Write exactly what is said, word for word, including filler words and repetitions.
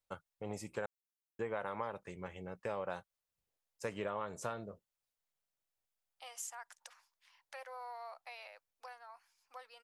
que ni siquiera llegar a Marte. Imagínate ahora seguir avanzando. Exacto. Pero eh, bueno, volviendo